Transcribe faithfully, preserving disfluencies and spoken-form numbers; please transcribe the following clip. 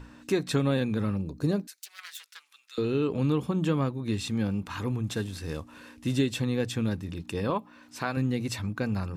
고객 전화 연결하는 거 그냥 듣기만 하셨던 분들 오늘 혼점하고 계시면 바로 문자 주세요. 디제이 천이가 전화 드릴게요. 사는 얘기 잠깐 나눌